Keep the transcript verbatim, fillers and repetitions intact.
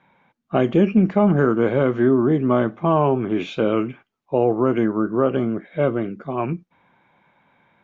"I didn't come here to have you read my palm," he said, already regretting having come.